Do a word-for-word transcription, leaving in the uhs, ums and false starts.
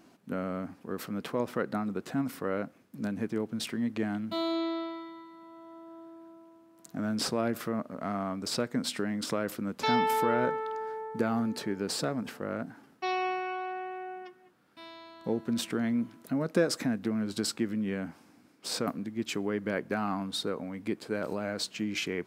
uh, or from the twelfth fret down to the tenth fret, and then hit the open string again. And then slide from um, the second string, slide from the tenth fret down to the seventh fret. Open string. And what that's kind of doing is just giving you something to get you way back down, so that when we get to that last G shape,